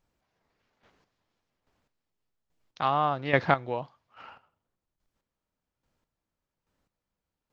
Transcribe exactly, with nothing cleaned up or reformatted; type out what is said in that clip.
啊，你也看过